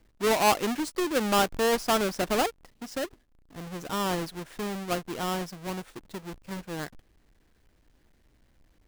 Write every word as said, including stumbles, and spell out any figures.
"You are interested in my poor son of Cephalite?" he said, and his eyes were filmed like the eyes of one afflicted with cataract.